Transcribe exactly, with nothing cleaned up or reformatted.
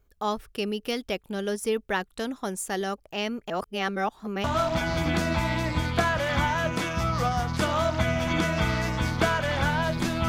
of chemical টেকনলজিৰ প্ৰাক্তন সঞ্চালক M M ৰহমানে